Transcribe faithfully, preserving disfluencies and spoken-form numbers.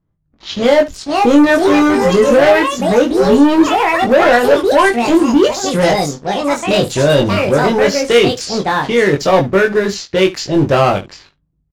Chips, finger foods, desserts, baked beans. Where are the pork and beef strips? We're in the States. Good. We're in the States. Here, it's all burgers, steaks, and dogs.